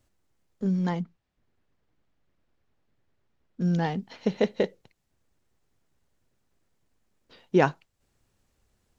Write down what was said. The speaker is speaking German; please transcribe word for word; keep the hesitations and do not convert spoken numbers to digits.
Nein, nein. Ja,